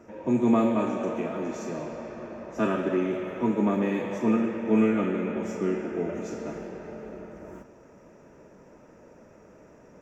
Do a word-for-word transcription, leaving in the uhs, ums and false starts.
헌금함 마주보게 하시시어 사람들이 헌금함에 손을 돈을 넣는 모습을 보고 계셨다.